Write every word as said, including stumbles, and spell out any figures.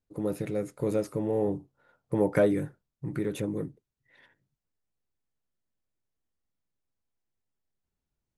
como hacer las cosas como, como caiga, un piro chambón.